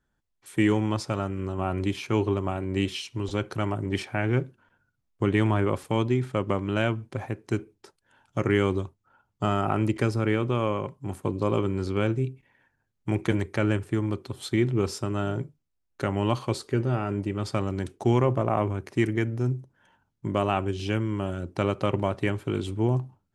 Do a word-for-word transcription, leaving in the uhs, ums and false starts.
في يوم مثلا ما عنديش شغل، ما عنديش مذاكرة، ما عنديش حاجة، واليوم هيبقى فاضي، فبملاه بحتة الرياضة. آه عندي كذا رياضة مفضلة بالنسبة لي، ممكن نتكلم فيهم بالتفصيل، بس أنا كملخص كده عندي مثلا الكورة بلعبها كتير جدا، بلعب الجيم آه، تلات أربع أيام في الأسبوع.